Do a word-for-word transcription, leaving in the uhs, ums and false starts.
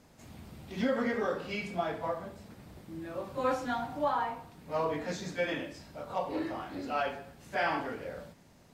Did you ever give her a key to my apartment? No, of course not. Why? Well, because she's been in it a couple of times. I've found her there.